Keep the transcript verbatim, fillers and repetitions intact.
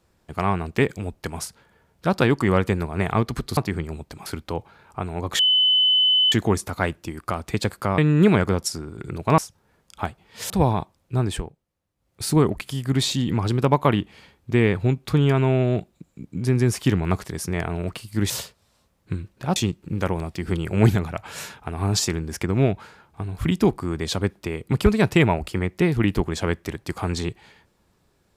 かななんて思ってます。であとはよく言われてるのがね、アウトプットというふうに思ってますると、あの、学習効率高いっていうか、定着化にも役立つのかな。はい。あとは、なんでしょう。すごいお聞き苦しい、まあ、始めたばかりで、本当にあの、全然スキルもなくてですね、あの、お聞き苦しい。うん。で、あっちだろうなというふうに思いながら、あの、話してるんですけども、あの、フリートークで喋って、まあ、基本的にはテーマを決めて、フリートークで喋ってるっていう感じ